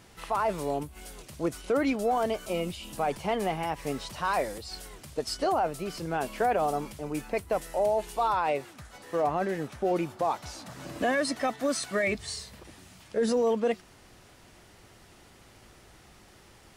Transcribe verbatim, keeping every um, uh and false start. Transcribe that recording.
five of them, with thirty-one inch by ten and a half inch tires that still have a decent amount of tread on them, and we picked up all five for one hundred forty bucks. Now there's a couple of scrapes. There's a little bit of